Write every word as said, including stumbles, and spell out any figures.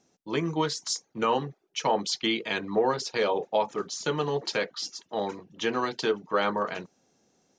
Linguists Noam Chomsky and Maurice Hale authored seminal texts on generative grammar and